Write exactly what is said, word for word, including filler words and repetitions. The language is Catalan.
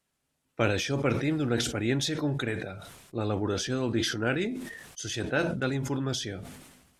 Per això partim d'una experiència concreta: l'elaboració del Diccionari Societat de la Informació.